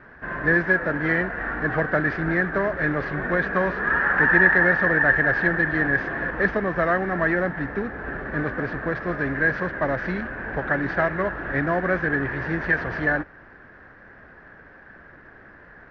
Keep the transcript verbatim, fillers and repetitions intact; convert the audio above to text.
Desde también el fortalecimiento en los impuestos que tienen que ver sobre la generación de bienes. Esto nos dará una mayor amplitud en los presupuestos de ingresos para así focalizarlo en obras de beneficencia social.